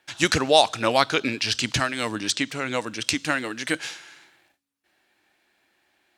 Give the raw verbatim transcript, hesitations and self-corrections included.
You could walk. No, I couldn't. Just keep turning over. Just keep turning over. Just keep turning over. Just keep.